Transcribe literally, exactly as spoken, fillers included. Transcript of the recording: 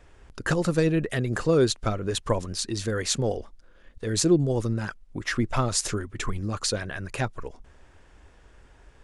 The cultivated and enclosed part of this province is very small. There is little more than that which we pass through between Luksan and the capital.